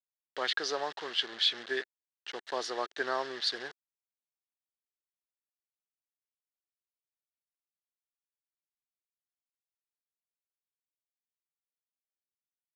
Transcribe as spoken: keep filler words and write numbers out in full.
Başka zaman konuşalım. Şimdi çok fazla vaktini almayayım senin.